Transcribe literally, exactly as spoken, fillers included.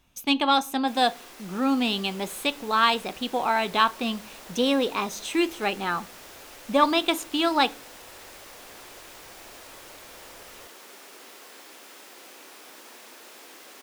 Just think about some of the grooming and the sick lies that people are adopting daily as truths right now. They'll make us feel like